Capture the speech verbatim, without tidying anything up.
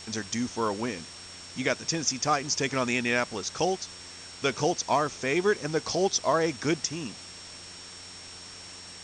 are due for a win. You got the Tennessee Titans taking on the Indianapolis Colts. The Colts are favored, and the Colts are a good team.